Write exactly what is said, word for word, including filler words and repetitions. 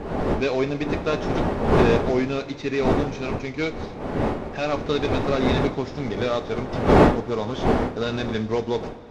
Ve oyunun bir tık daha çocuk e, oyunu içeriği olduğunu düşünüyorum çünkü her hafta bir mesela yeni bir kostüm geliyor, atıyorum TikTok'ta popüler olmuş ya da ne bileyim Roblox